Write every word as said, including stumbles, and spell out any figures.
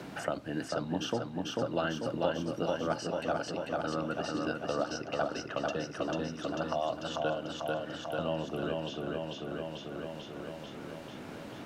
from, and it's a muscle, a muscle that lines the bottom of the thoracic cavity. Remember, this is a thoracic cavity containing containing the heart, sternum, sternum, and all of the ribs, all of the ribs, all of the ribs.